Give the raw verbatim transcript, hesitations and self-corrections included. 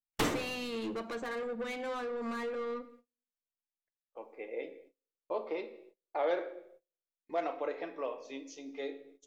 si va a pasar algo bueno, algo malo. Ok, ok. A ver, bueno, por ejemplo, sin, sin que